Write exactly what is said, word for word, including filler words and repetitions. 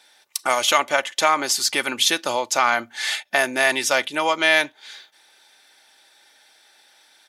uh, Sean Patrick Thomas was giving him shit the whole time. And then he's like, you know what, man?